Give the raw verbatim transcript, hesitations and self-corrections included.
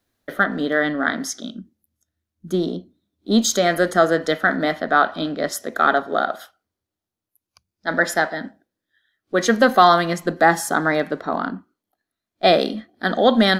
different meter and rhyme scheme. D. Each stanza tells a different myth about Angus, the god of love. Number seven. Which of the following is the best summary of the poem? A. An old man